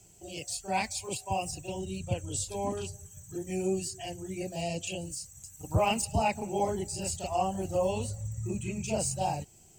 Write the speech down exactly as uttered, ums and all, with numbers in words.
extracts responsibility but restores, renews, and reimagines. The Bronze Plaque Award exists to honor those who do just that.